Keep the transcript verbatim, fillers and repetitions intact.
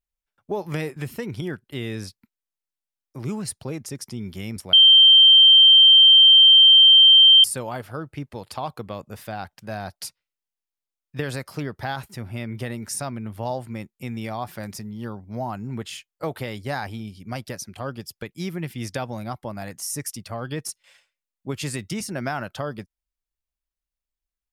Well, the the thing here is Lewis played sixteen games last. So I've heard people talk about the fact that there's a clear path to him getting some involvement in the offense in year one, which, okay, yeah, he, he might get some targets, but even if he's doubling up on that, it's sixty targets, which is a decent amount of targets.